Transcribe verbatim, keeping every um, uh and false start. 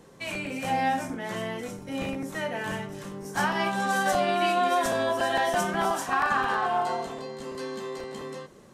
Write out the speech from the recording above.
There are many things that I like to say to you, but I don't know how.